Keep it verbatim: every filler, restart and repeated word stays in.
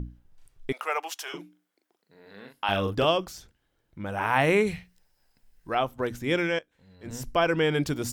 Incredibles two, mm-hmm. Isle of Dogs, Mirai, Ralph Breaks the Internet, mm-hmm. and Spider-Man Into the